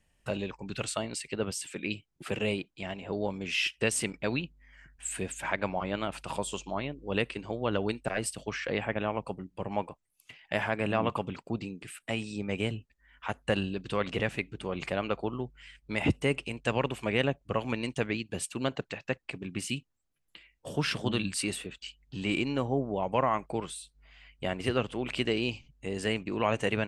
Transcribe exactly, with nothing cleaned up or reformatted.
خلي الكمبيوتر ساينس كده بس في الايه، في الرايق يعني، هو مش دسم قوي في في حاجه معينه، في تخصص معين، ولكن هو لو انت عايز تخش اي حاجه ليها علاقه بالبرمجه، اي حاجه ليها مم. علاقه بالكودينج في اي مجال، حتى ال- بتوع الجرافيك بتوع الكلام ده كله، محتاج انت برضو في مجالك برغم ان انت بعيد، بس طول ما انت بتحتك بالبي سي، خش خد مم. السي اس خمسين، لان هو عباره عن كورس، يعني تقدر تقول كده ايه، آه، زي ما بيقولوا عليه تقريبا